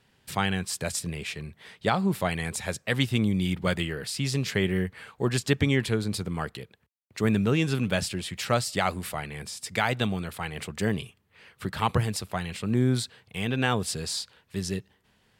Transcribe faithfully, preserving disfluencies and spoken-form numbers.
finance destination, Yahoo Finance has everything you need, whether you're a seasoned trader or just dipping your toes into the market. Join the millions of investors who trust Yahoo Finance to guide them on their financial journey. For comprehensive financial news and analysis, visit